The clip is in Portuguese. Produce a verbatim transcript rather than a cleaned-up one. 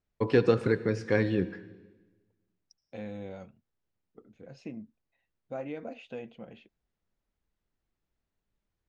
Qual que é a tua frequência cardíaca? É, assim, varia bastante, mas